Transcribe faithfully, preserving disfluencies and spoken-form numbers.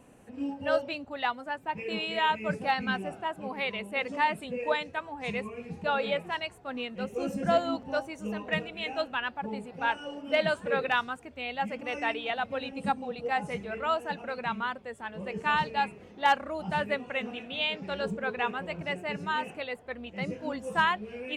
Nos vinculamos a esta actividad porque además estas mujeres, cerca de cincuenta mujeres que hoy están exponiendo sus productos y sus emprendimientos, van a participar de los programas que tiene la Secretaría, la Política Pública de Sello Rosa, el programa Artesanos de Caldas, las rutas de emprendimiento, los programas de Crecer Más que les permita impulsar y